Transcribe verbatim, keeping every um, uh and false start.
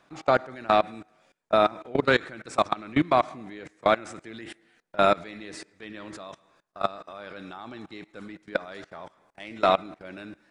Veranstaltungen haben. Äh, oder ihr könnt es auch anonym machen. Wir freuen uns natürlich, äh, wenn, wenn ihr uns auch äh, euren Namen gebt, damit wir euch auch einladen können,